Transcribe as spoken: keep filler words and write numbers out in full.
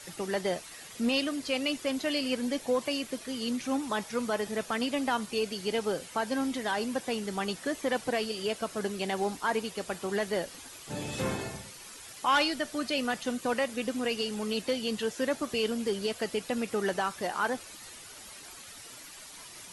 அறிவிக்கப்பட்டுள்ளது. மேலும் சென்னை சென்ட்ரலில் இருந்து கோட்டயத்துக்கு இன்றும் மற்றும் வருகிற பனிரெண்டாம் தேதி இரவு பதினொன்று ஐம்பத்தைந்து மணிக்கு சிறப்பு ரயில் இயக்கப்படும் எனவும் அறிவிக்கப்பட்டுள்ளது. ஆயுத பூஜை மற்றும் தொடர் விடுமுறையை முன்னிட்டு இன்று சிறப்பு பேருந்து இயக்க திட்டமிட்டுள்ளதாக அரசு